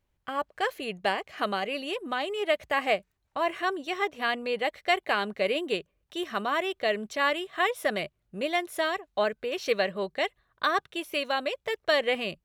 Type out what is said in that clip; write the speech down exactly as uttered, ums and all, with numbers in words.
आपका फीडबैक हमारे लिए मायने रखता है और हम यह ध्यान में रखकर काम करेंगे कि हमारे कर्मचारी हर समय मिलनसार और पेशेवर होकर आपकी सेवा में तत्पर रहें।